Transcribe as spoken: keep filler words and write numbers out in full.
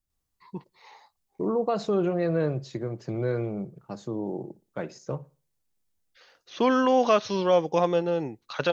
솔로 가수 중에는 지금 듣는 가수가 있어? 솔로 가수라고 하면은 가장